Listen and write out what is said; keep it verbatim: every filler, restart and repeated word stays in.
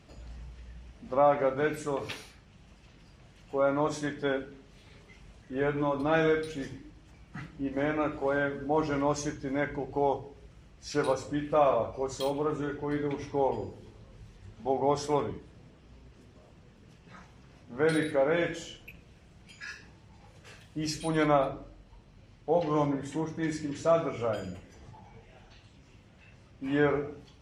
Draga deco, koja nosite jedno od najlepših imena koje može nositi neko ko se vaspitava, ko se obrazuje, ko ide u školu. Bogoslovi. Velika reč, ispunjena ogromnim suštinskim sadržajem, jer